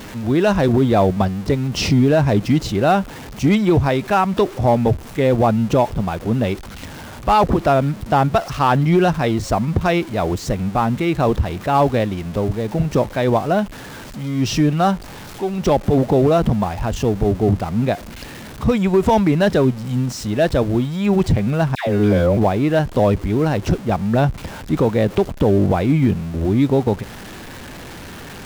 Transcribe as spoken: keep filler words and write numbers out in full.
會咧係會由民政處咧係主持啦，主要係監督項目嘅運作同埋管理，包括但但不限於咧係審批由承辦機構提交嘅年度嘅工作計劃啦、預算啦、工作報告啦同埋核數報告等嘅。區議會方面咧，就現時咧就會邀請咧係兩位咧代表咧係出任咧呢個嘅督導委員會嗰個嘅。